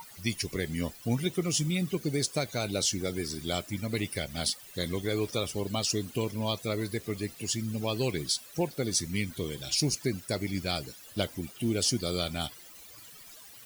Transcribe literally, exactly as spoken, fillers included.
Dicho premio, un reconocimiento que destaca a las ciudades latinoamericanas que han logrado transformar su entorno a través de proyectos innovadores, fortalecimiento de la sustentabilidad, la cultura ciudadana